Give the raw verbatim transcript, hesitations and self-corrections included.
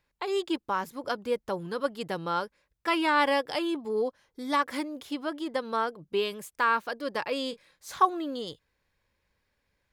ꯑꯩꯒꯤ passbook update ꯇꯧꯅꯕꯒꯤꯗꯃꯛ ꯀꯌꯥꯔꯛ ꯑꯩꯕꯨ ꯂꯥꯛꯍꯟꯈꯤꯕꯒꯤꯗꯃꯛ ꯕꯦꯡꯛ ꯁ꯭ꯇꯥꯐ ꯑꯗꯨꯗ ꯑꯩ ꯁꯥꯎꯅꯤꯡꯢ꯫